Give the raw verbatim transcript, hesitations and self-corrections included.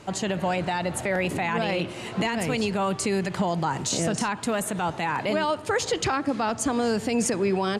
should avoid that. It's very fatty. Right, That's right. when you go to the cold lunch. Yes. So talk to us about that. And well, first to talk about some of the things that we want